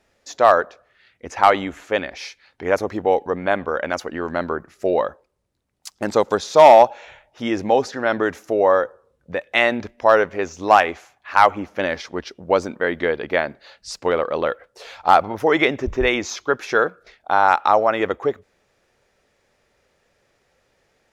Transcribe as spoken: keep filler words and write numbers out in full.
start, it's how you finish, because that's what people remember, and that's what you're remembered for. And so for Saul, he is most remembered for the end part of his life, how he finished, which wasn't very good. Again, spoiler alert. Uh, but before we get into today's scripture, uh, I want to give a quick